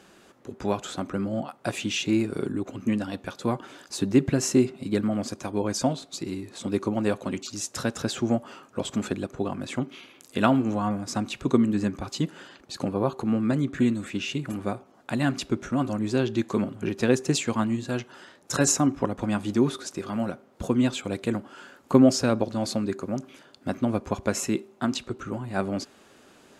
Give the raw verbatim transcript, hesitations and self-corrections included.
pour pouvoir tout simplement afficher euh, le contenu d'un répertoire, se déplacer également dans cette arborescence. Ce sont des commandes d'ailleurs qu'on utilise très très souvent lorsqu'on fait de la programmation. Et là, on voit, c'est un petit peu comme une deuxième partie, puisqu'on va voir comment manipuler nos fichiers. On va aller un petit peu plus loin dans l'usage des commandes. J'étais resté sur un usage très simple pour la première vidéo, parce que c'était vraiment la première sur laquelle on commençait à aborder ensemble des commandes. Maintenant, on va pouvoir passer un petit peu plus loin et avancer.